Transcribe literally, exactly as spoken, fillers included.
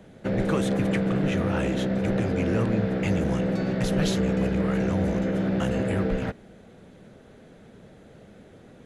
Because if you close your eyes, you can be loving anyone, especially when you are alone on an airplane.